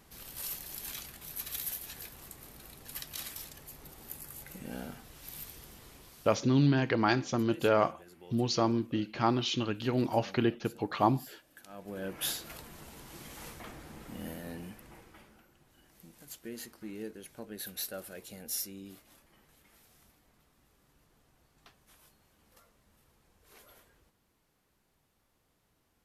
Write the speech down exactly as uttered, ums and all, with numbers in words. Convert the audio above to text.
Das nunmehr gemeinsam mit der mosambikanischen Regierung aufgelegte Programm cobwebs. And that's basically it. There's probably some stuff I can't see.